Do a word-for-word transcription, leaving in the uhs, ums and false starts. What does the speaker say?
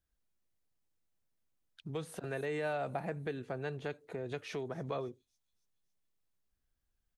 بص انا ليا بحب الفنان جاك جاك شو، بحبه قوي.